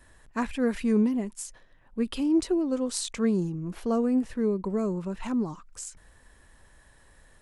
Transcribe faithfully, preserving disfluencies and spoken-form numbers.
After a few minutes, we came to a little stream flowing through a grove of hemlocks.